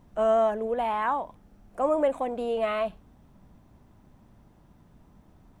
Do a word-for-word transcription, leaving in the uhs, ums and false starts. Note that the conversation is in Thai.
เออรู้แล้วก็มึงเป็นคนดีไง